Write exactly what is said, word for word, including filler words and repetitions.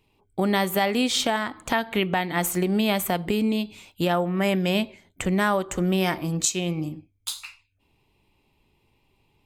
unazalisha takriban asilimia sabini ya umeme tunaotumia nchini.